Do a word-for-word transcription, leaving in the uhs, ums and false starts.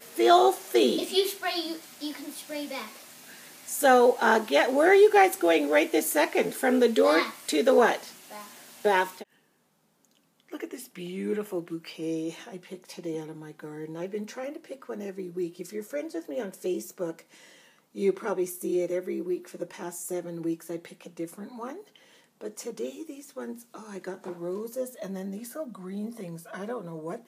Filthy. If you spray, you, you can spray back. So, uh, get where are you guys going right this second? From the door Bath. to the what? Bath. Bath. Look at this beautiful bouquet I picked today out of my garden. I've been trying to pick one every week. If you're friends with me on Facebook, you probably see it every week for the past seven weeks. I pick a different one. But today, these ones, oh, I got the roses and then these little green things. I don't know what.